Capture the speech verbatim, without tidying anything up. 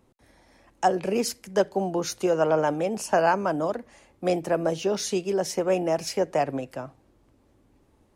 El risc de combustió de l'element serà menor mentre major sigui la seva inèrcia tèrmica.